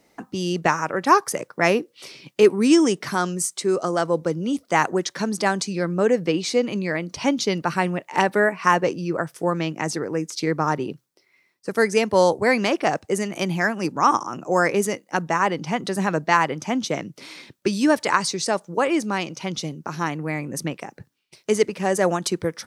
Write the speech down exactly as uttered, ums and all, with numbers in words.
be bad or toxic, right? It really comes to a level beneath that, which comes down to your motivation and your intention behind whatever habit you are forming as it relates to your body. So for example, wearing makeup isn't inherently wrong or isn't a bad intent, doesn't have a bad intention, but you have to ask yourself, what is my intention behind wearing this makeup? Is it because I want to